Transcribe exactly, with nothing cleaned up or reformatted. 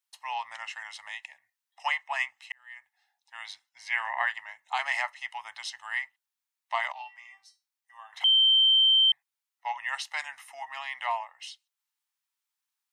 school administrators are making. Point blank, period. There's zero argument. I may have people that disagree. By all means, you are entitled. But when you're spending four million dollars